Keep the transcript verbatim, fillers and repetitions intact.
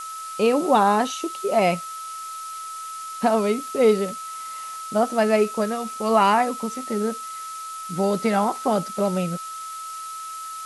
Eu acho que é. Talvez seja. Nossa, mas aí quando eu for lá, eu com certeza vou tirar uma foto, pelo menos.